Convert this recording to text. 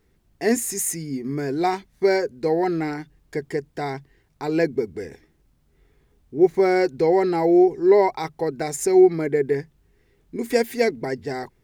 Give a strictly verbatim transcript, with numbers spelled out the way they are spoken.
N C C me la ƒe dɔwɔna keke ta ale gbegbe. Woƒe dɔwɔnawo lɔ akɔdasewo me ɖeɖe. Nufiafia gbadza